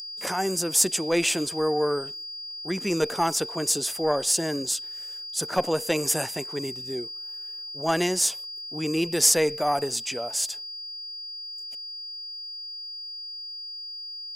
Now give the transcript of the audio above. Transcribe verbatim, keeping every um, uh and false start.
kinds of situations where we're reaping the consequences for our sins, there's a couple of things that I think we need to do. One is we need to say God is just.